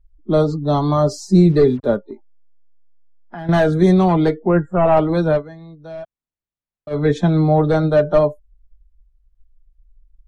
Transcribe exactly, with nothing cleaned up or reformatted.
plus gamma C delta T. And as we know, liquids are always having the coefficient more than that of